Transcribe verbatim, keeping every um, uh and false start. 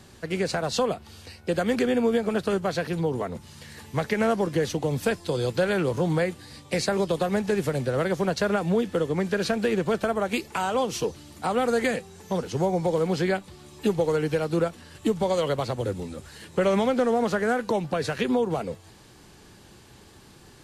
Aquí que Sara Sola, que también que viene muy bien con esto del paisajismo urbano. Más que nada porque su concepto de hoteles, los roommates, es algo totalmente diferente. La verdad que fue una charla muy, pero que muy interesante. Y después estará por aquí Alonso. ¿A hablar de qué? Hombre, supongo un poco de música y un poco de literatura y un poco de lo que pasa por el mundo. Pero de momento nos vamos a quedar con paisajismo urbano.